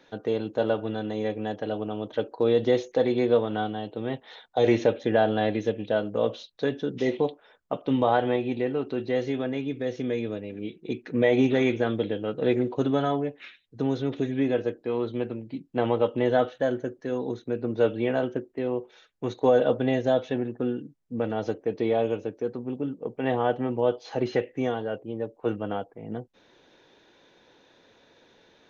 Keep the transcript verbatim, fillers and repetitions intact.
तेल तला भुना नहीं रखना है, तला भुना मत रखो, या जिस तरीके का बनाना है तुम्हें, हरी सब्जी डालना है हरी सब्जी डाल दो। अब तो, तो देखो, अब तुम बाहर मैगी ले लो तो जैसी बनेगी वैसी मैगी बनेगी। एक मैगी का ही एग्जांपल ले लो तो, लेकिन खुद बनाओगे तो तुम उसमें कुछ भी कर सकते हो। उसमें तुम की- नमक अपने हिसाब से डाल सकते हो, उसमें तुम सब्जियां डाल सकते हो, उसको अपने हिसाब से बिल्कुल बना सकते हो, तैयार कर सकते हो। तो बिल्कुल अपने हाथ में बहुत सारी शक्तियां आ जाती हैं जब खुद बनाते हैं ना।